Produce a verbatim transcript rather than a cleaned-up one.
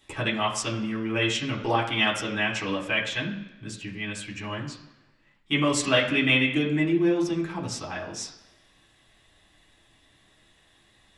cutting off some near relation or blocking out some natural affection, Mister Venus rejoins. He most likely made a good many wills and codicils.